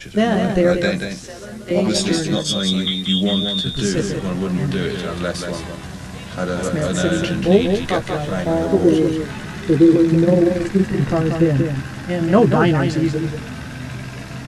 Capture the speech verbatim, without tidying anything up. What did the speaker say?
Yeah, there they, they, they, obviously it's not something you, you want to do. One wouldn't do it unless one had a, an urgent need to get the plane water. There was no cars in, and no diners either.